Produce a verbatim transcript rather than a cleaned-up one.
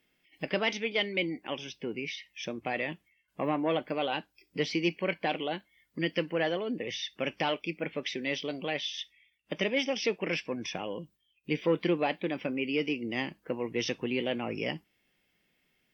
Acabats brillantment els estudis, son pare, home molt acabalat, decidí portar-la una temporada a Londres, per tal que hi perfeccionés l'anglès. A través del seu corresponsal, li fou trobat una família digna que volgués acollir la noia